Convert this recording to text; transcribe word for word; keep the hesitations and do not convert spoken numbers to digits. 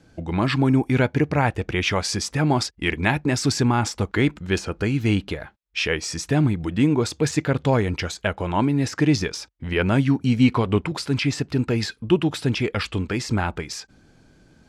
Dauguma žmonių yra pripratę prie šios sistemos ir net nesusimąsto, kaip visa tai veikia. Šiai sistemai būdingos pasikartojančios ekonominės krizės. Viena jų įvyko du tūkstančiai septintais - du tūkstančiai aštuntais metais.